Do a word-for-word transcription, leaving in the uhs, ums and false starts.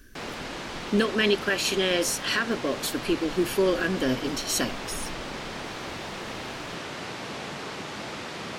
Not many questionnaires have a box for people who fall under intersex.